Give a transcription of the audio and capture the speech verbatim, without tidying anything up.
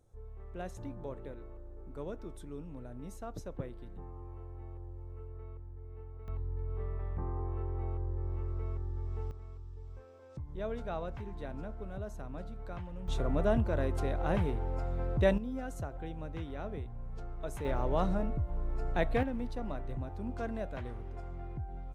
Plastic bottle, गवत उचलून मुलांनी साफसफाई केली. यावेळी गावातील ज्यांना कुणाला सामाजिक काम म्हणून श्रमदान करायचे आहे त्यांनी या साखळीमध्ये यावे असे आवाहन अकॅडमीच्या माध्यमातून करण्यात आले होते.